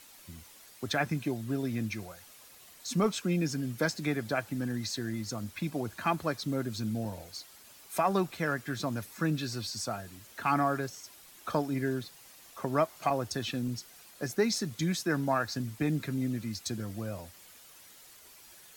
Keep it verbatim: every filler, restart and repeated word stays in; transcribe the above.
which I think you'll really enjoy. Smokescreen is an investigative documentary series on people with complex motives and morals. Follow characters on the fringes of society, con artists, cult leaders, corrupt politicians, as they seduce their marks and bend communities to their will.